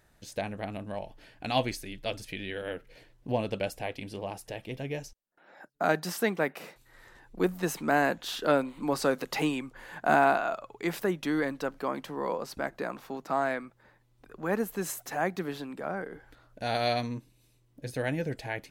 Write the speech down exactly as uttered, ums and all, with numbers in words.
just stand around on Raw. And obviously, Undisputed Era are one of the best tag teams of the last decade, I guess. I just think, like, with this match, um, more so the team, uh, if they do end up going to Raw or SmackDown full time, where does this tag division go? Um, is there any other tag team